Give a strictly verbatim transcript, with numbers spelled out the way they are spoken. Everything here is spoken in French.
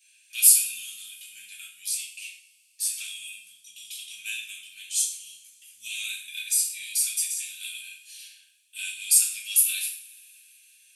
pas seulement dans le domaine de la musique, c'est dans beaucoup d'autres domaines, dans le domaine du sport. Pourquoi est-ce que ça ne, euh, euh, ça ne dépasse pas les